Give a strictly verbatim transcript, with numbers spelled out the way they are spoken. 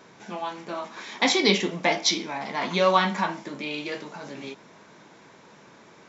No wonder actually they should batch it right like year one come today year two come today